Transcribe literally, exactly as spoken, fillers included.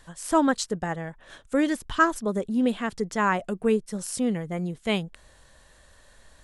So much the better, for it is possible that you may have to die a great deal sooner than you think.